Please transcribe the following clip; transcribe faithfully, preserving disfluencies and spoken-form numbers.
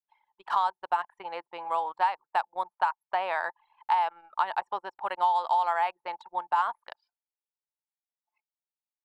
because the vaccine is being rolled out, that once that's there, um, I, I suppose it's putting all, all our eggs into one basket.